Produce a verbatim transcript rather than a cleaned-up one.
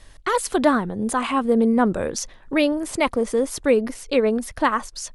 As for diamonds, I have them in numbers. Rings, necklaces, sprigs, earrings, clasps.